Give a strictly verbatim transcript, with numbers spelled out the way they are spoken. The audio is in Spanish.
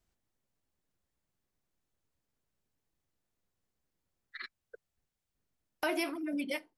Oye, pero mira.